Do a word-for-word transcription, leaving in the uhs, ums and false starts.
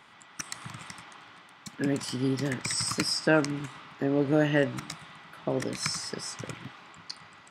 Alright, you need a system, and we'll go ahead and call this system.